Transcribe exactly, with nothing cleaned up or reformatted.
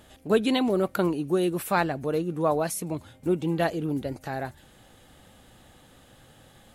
gwajine mono kan igoye gu fala boray gu duwa wasibon no dinda irun dantara